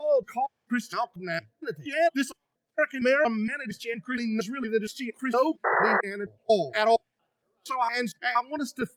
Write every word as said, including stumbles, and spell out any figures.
all called Christian Christianity. This American humanity and Christian is really that it's Christian and all at all. So I, and I want us to